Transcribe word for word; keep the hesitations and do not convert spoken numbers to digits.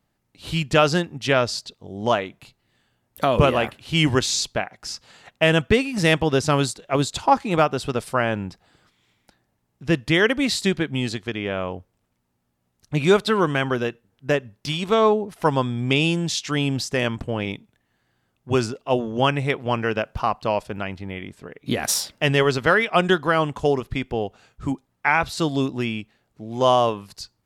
he doesn't just like, oh, but yeah. like he respects. And a big example of this, I was I was talking about this with a friend. The Dare to Be Stupid music video, like you have to remember that that Devo, from a mainstream standpoint, was a one-hit wonder that popped off in nineteen eighty-three. Yes. And there was a very underground cult of people who absolutely loved